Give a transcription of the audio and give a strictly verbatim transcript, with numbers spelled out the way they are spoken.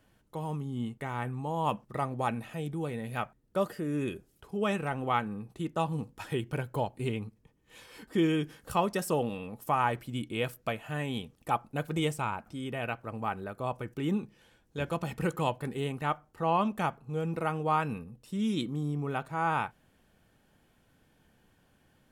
ก็มีการมอบรางวัลให้ด้วยนะครับก็คือถ้วยรางวัลที่ต้องไปประกอบเองคือเขาจะส่งไฟล์ พี ดี เอฟ ไปให้กับนักวิทยาศาสตร์ที่ได้รับรางวัลแล้วก็ไปปริ้นแล้วก็ไปประกอบกันเองครับพร้อมกับเงินรางวัลที่มีมูลค่า